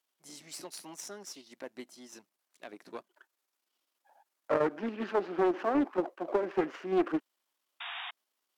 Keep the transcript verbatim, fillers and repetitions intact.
dix-huit cent soixante-cinq, si je dis pas de bêtises, avec toi. Euh, dix-huit cent soixante-cinq, pourquoi celle-ci est prise?